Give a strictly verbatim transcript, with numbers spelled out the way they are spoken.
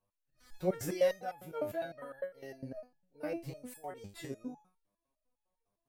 Towards the end of November in nineteen forty-two,